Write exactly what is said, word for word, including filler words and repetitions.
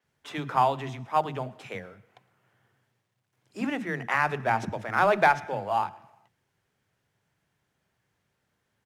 two colleges, you probably don't care. Even if you're an avid basketball fan, I like basketball a lot.